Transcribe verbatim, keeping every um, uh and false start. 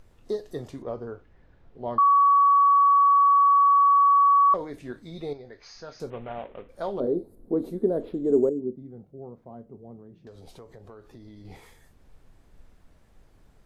it into other long. So if you're eating an excessive amount of L A, which you can actually get away with even four or five to one ratios and still convert the